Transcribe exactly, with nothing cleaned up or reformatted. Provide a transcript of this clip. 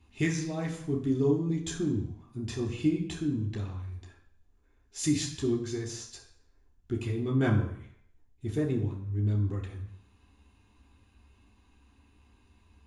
His life would be lonely too, until he too died, ceased to exist, became a memory, if anyone remembered him.